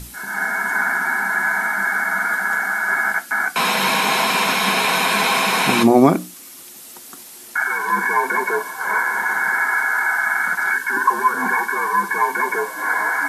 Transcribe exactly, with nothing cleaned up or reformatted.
One moment.